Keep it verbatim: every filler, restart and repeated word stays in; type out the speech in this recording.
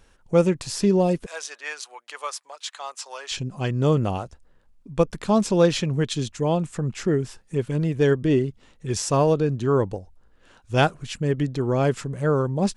Whether to see life as it is will give us much consolation, I know not, but the consolation which is drawn from truth, if any there be, is solid and durable. That which may be derived from error must